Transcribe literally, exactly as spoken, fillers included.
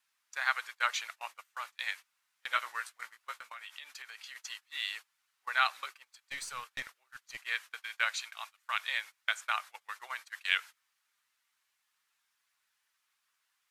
to have a deduction on the front end. In other words, when we put the money into the Q T P, we're not looking to do so in order to get the deduction on the front end. That's not what we're going to get.